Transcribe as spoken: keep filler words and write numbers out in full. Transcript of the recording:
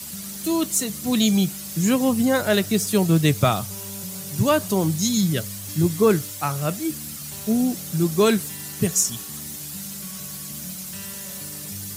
toute cette polémique, je reviens à la question de départ. Doit-on dire le golfe arabique ou le golfe persique?